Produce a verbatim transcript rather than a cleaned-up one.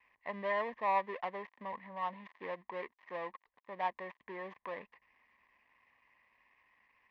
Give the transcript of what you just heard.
And therewithal the others smote him on his shield great strokes, so that their spears brake.